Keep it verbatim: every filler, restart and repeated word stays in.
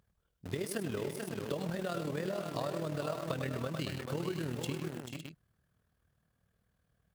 దేశంలో తొంభై నాలుగు వేల ఆరు వందల పన్నెండు మంది కోవిడ్ నుంచి